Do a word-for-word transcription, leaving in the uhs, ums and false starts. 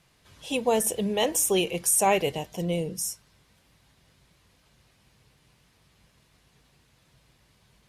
He was immensely excited at the news.